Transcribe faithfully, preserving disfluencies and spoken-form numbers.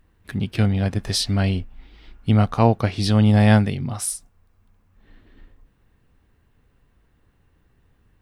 に興味が出てしまい、今買おうか非常に悩んでいます。